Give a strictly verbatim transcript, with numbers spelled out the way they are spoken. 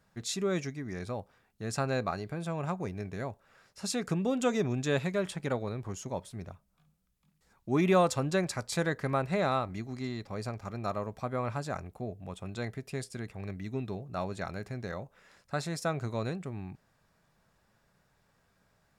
치료해주기 위해서 예산을 많이 편성을 하고 있는데요. 사실 근본적인 문제 해결책이라고는 볼 수가 없습니다. 오히려 전쟁 자체를 그만해야 미국이 더 이상 다른 나라로 파병을 하지 않고 뭐 전쟁 피티에스디를 겪는 미군도 나오지 않을 텐데요. 사실상 그거는 좀